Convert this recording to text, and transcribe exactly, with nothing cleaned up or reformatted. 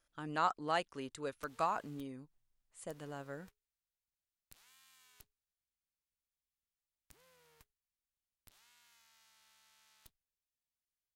I'm not likely to have forgotten you," said the lover.